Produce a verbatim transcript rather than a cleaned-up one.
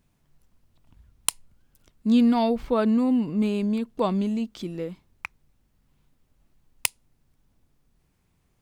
Nyinɔwo ƒe nu mee míekpɔ miliki le.